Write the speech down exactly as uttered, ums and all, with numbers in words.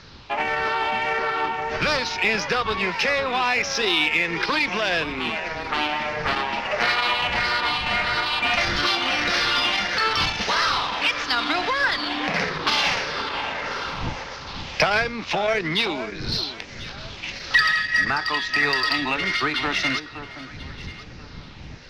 This is W K Y C in Cleveland. Wow, it's number one. Time for news. Macclesfield, England, three persons.